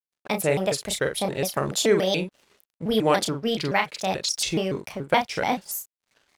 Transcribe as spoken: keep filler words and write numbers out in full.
and saying this prescription is from Chewy, we want to redirect it to Covetrus,